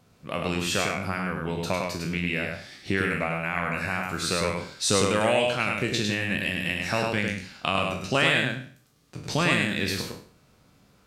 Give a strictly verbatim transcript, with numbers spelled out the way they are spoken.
I believe Schottenheimer will talk to the media here in about an hour and a half or so. So they're all kind of pitching in and, and helping. Uh, the plan, the plan is for